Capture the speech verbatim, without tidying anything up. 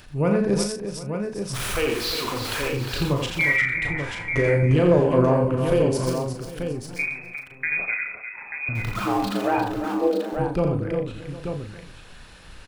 When it is, when it is face to contain too much, too much, too much, then yellow around the face, around the face, and calm around, around, dominate, dominate.